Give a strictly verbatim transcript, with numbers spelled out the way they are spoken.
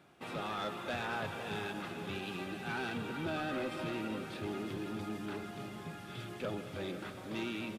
Are bad and mean and menacing too. Don't think me